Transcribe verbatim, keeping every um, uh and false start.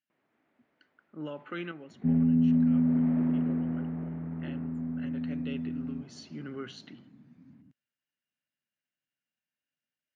Loprino was born in Chicago, Illinois, and, and attended Lewis University.